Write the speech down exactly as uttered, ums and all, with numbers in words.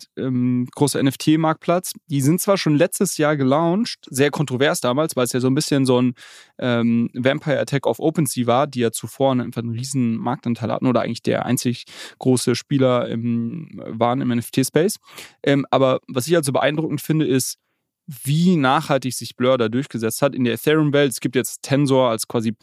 ähm, großer N F T-Marktplatz. Die sind zwar schon letztes Jahr gelauncht, sehr kontrovers damals, weil es ja so ein bisschen so ein ähm, Vampire Attack auf OpenSea war, die ja zuvor einfach einen riesen Marktanteil hatten oder eigentlich der einzig große Spieler im, waren im N F T-Space. Ähm, aber was ich also beeindruckend finde, ist, wie nachhaltig sich Blur da durchgesetzt hat in der Ethereum-Welt. Es gibt jetzt Tensor als quasi